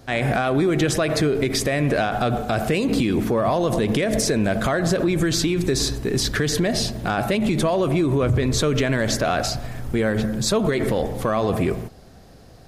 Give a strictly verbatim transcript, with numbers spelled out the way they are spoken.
Uh, we would just like to extend a, a, a thank you for all of the gifts and the cards that we've received this, this Christmas. Uh, thank you to all of you who have been so generous to us. We are so grateful for all of you.